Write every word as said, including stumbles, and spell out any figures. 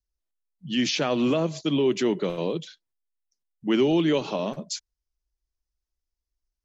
You shall love the Lord your God with all your heart,